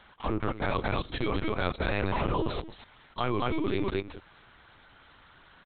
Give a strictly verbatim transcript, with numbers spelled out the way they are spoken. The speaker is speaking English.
hundred thousand, two hundred thousand handles, I would be willing to